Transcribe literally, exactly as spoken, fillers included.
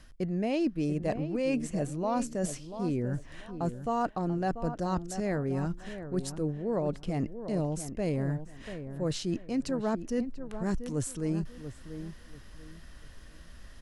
It may be it that may Riggs be has that lost Riggs us has here lost us a thought on Lepidoptera, which the world can ill spare, for she interrupted breathlessly.